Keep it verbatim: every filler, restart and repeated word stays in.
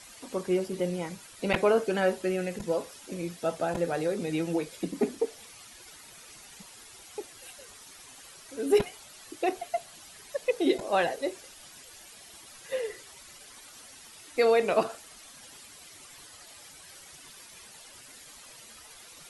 porque ellos sí tenían. Y me acuerdo que una vez pedí un Xbox y mi papá le valió y me dio un Wii. Sí. Y yo, órale. Qué bueno.